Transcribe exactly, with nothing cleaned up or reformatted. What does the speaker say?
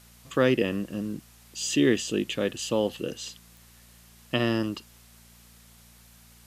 right in and seriously try to solve this. And